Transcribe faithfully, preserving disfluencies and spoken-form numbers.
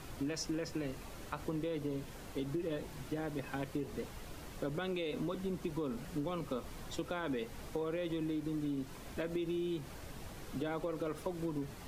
les lesle hakkundeje e duɗe jaabe hatirde to bange moƴƴintigol gonka sukaaɓe hoorejo leydi ndi ɗaɓiri jaagorgal faggudu